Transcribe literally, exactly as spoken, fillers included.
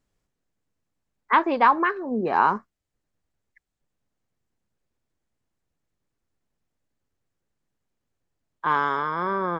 Áo thi đấu mắc không vợ? À,